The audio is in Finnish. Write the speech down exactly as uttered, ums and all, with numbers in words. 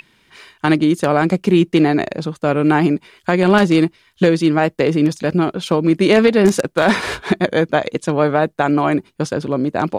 Ainakin itse olen aika kriittinen, suhtaudun näihin kaikenlaisiin löysiin väitteisiin, just että no show me the evidence, että, että et sä voi väittää noin, jos ei sulla ole mitään